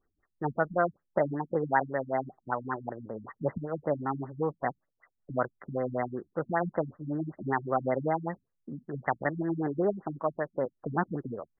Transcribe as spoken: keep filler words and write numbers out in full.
Nosotros tenemos que llevarle a una guardería. Yo digo que no nos gusta porque tú sabes que los niños en las guarderías les aprenden en el día son cosas que, que no han sentido.